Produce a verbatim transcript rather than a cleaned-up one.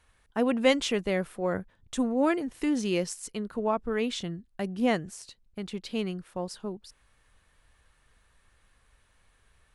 I would venture, therefore, to warn enthusiasts in cooperation against entertaining false hopes.